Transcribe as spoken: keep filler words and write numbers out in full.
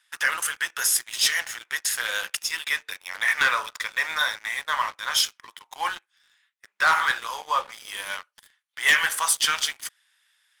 بتعمله في البيت بس بيتشحن في البيت في كتير جدا. يعني احنا لو اتكلمنا ان هنا ما عندناش بروتوكول الدعم اللي هو بي بيعمل فاست تشارجنج